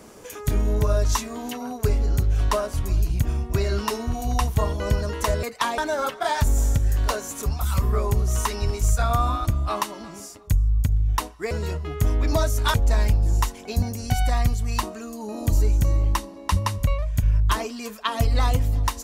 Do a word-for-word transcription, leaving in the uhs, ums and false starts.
Do what you will, but we will move on. I'm telling I gonna pass, cause tomorrow's singing these songs. Rain you, we must have times, in these times we bluesing. I live I life.